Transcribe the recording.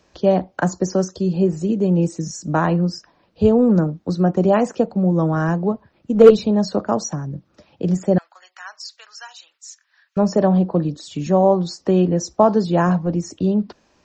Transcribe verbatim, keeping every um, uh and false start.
que é as pessoas que residem nesses bairros reúnam os materiais que acumulam água e deixem na sua calçada. Eles serão coletados pelos agentes. Não serão recolhidos tijolos, telhas, podas de árvores e entulhos.